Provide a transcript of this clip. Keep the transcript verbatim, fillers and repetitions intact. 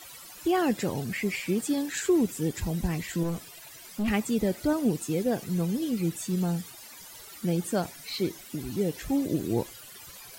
第二种是时间数字崇拜说。你还记得端午节的农历日期吗？没错，是五月初五。